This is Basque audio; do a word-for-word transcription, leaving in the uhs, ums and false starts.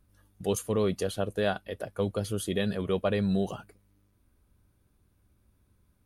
Bosforo itsasartea eta Kaukaso ziren Europaren mugak.